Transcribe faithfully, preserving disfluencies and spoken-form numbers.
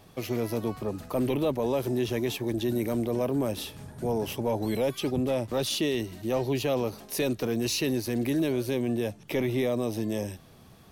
Жыразаду прям. Кандурда баллах не жагешугун жени гамдалармаш. Ол суба уйратчы кунда Россия ялгужалык центры нешени земгилне веземинде керги аназыне.